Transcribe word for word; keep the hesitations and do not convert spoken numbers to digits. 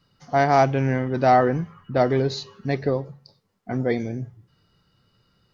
I had dinner with Aaron, Douglas, Nicole, and Raymond.